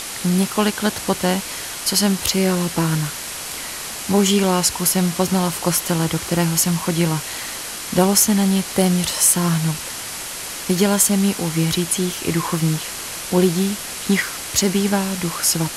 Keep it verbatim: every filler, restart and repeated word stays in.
Několik let poté, co jsem přijala Pána. Boží lásku jsem poznala v kostele, do kterého jsem chodila. Dalo se na ní téměř sáhnout. Viděla jsem ji u věřících i duchovních, u lidí, v nich přebývá Duch Svatý.